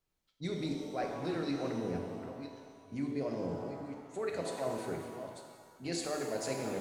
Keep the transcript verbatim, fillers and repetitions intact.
You would be like literally on the moon. You would be on the moon. forty cups of coffee free. Get started by taking your